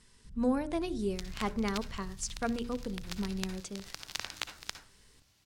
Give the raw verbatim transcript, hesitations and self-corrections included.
More than a year had now passed from the opening of my narrative.